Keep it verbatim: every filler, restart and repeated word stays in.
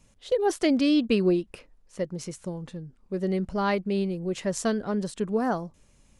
"She must indeed be weak," said Missus Thornton, with an implied meaning which her son understood well.